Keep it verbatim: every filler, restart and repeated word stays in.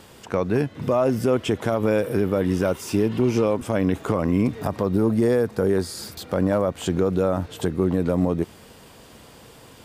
Szkody. Bardzo ciekawe rywalizacje, dużo fajnych koni, a po drugie to jest wspaniała przygoda, szczególnie dla młodych.